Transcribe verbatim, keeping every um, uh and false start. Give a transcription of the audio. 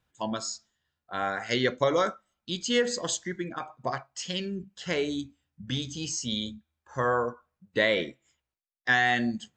Thomas uh, Hayapolo. E T Fs are scooping up about ten K B T C per day. And